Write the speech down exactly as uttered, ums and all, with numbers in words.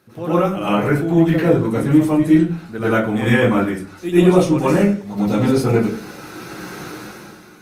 Foro a la Red Pública de Educación Infantil de la Comunidad de Madrid. Ello va a suponer, como también se